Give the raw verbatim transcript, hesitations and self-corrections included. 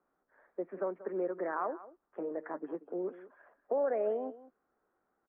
Decisão de primeiro grau, que ainda cabe recurso, porém,